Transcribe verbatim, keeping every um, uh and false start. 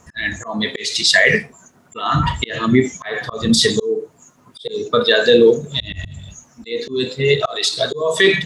and from a pesticide plant। यहाँ भी five thousand से लोग से ऊपर ज़्यादा लोग डेथ हुए थे और इसका जो इफेक्ट